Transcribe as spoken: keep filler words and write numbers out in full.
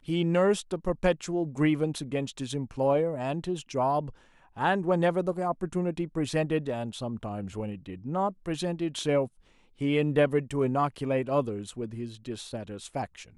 He nursed a perpetual grievance against his employer and his job, and whenever the opportunity presented, and sometimes when it did not present itself, he endeavored to inoculate others with his dissatisfaction.